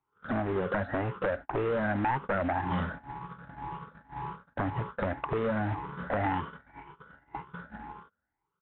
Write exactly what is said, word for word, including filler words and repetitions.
Bây giờ ta sẽ kẹp cái nốt vào bàn. Ta sẽ kẹp cái càng.